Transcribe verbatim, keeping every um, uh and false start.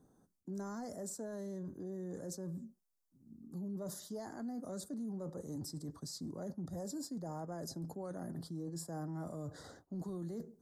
Nej, altså, øh, altså hun var fjern, ikke? Også fordi hun var på antidepressiver. Ikke? Hun passede sit arbejde som kordegn og kirkesanger, og hun kunne jo ligge